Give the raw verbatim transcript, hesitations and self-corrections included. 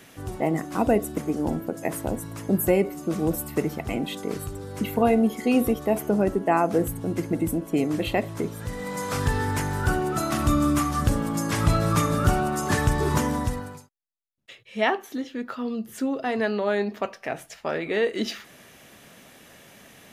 deine Arbeitsbedingungen verbesserst und selbstbewusst für dich einstehst. Ich freue mich riesig, dass du heute da bist und dich mit diesen Themen beschäftigst. Herzlich willkommen zu einer neuen Podcast-Folge. Ich